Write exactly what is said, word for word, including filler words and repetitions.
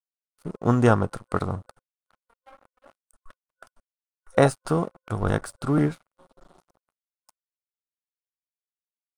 un diámetro, perdón. Esto lo voy a extruir.